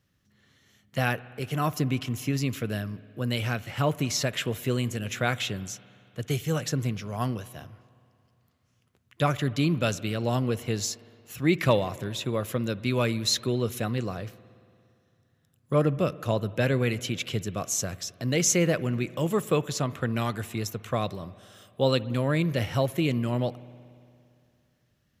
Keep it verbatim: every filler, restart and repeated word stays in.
that it can often be confusing for them when they have healthy sexual feelings and attractions that they feel like something's wrong with them. Doctor Dean Busby, along with his three co-authors who are from the B Y U School of Family Life, wrote a book called A Better Way to Teach Kids About Sex. And they say that when we overfocus on pornography as the problem while ignoring the healthy and normal